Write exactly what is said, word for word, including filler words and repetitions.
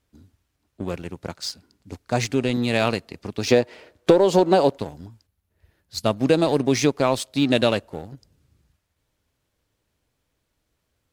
uvedli do praxe, do každodenní reality, protože to rozhodne o tom, zda budeme od Božího království nedaleko,